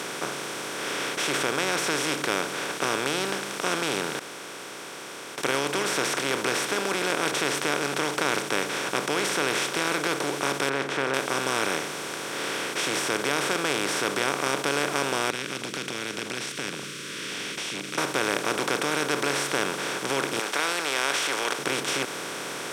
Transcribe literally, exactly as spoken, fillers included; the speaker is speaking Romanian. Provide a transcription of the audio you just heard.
Și femeia să zică, amin, amin. Preotul să scrie blestemurile acestea într-o carte, apoi să le șteargă cu apele cele amare și să dea femeii să bea apele amare aducătoare de blestem. Și apele aducătoare de blestem vor intra în ea și vor pricina